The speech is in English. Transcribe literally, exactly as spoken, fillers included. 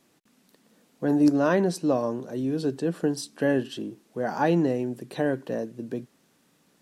When the line is long, I use a different strategy, where I name the character at the beginning.